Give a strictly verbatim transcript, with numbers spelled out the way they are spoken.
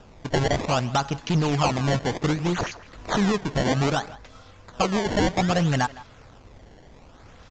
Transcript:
Juan, bakit kinuha mo po previous? Suyo ko pala muray. Pag-uusapan mo rin nga na.